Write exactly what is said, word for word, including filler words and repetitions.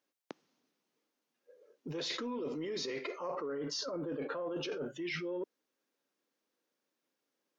The School of Music operates under the College of Visual